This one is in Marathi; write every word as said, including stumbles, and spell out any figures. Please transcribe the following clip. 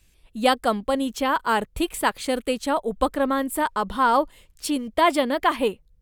या कंपनीच्या आर्थिक साक्षरतेच्या उपक्रमांचा अभाव चिंताजनक आहे.